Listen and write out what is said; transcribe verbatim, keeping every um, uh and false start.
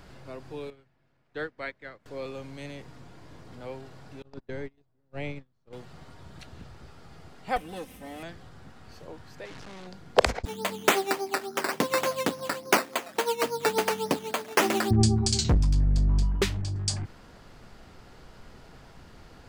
Gotta pull a dirt bike out for a little minute. You know, feel the dirty, it's been raining, so have a little fun. So stay tuned.